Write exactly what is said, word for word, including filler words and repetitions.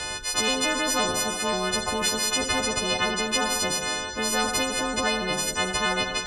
Security and entrusted, resulting from violence and panic.